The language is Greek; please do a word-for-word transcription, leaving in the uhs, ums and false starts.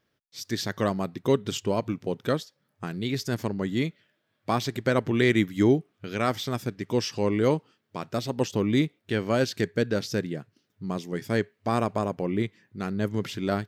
στις ακροαματικότητες του Apple Podcast, ανοίγεις την εφαρμογή, πας εκεί πέρα που λέει review, γράφεις ένα θετικό σχόλιο, πατάς αποστολή και βάζεις και πέντε αστέρια. Μας βοηθάει πάρα πάρα πολύ να ανέβουμε ψηλά